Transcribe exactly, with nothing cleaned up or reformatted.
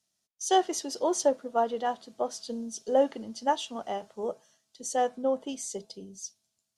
Service was also provided out of Boston's Logan International Airport to serve Northeast cities.